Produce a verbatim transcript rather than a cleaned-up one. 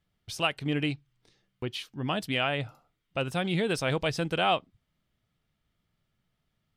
Slack community, which reminds me, I by the time you hear this, I hope I sent it out.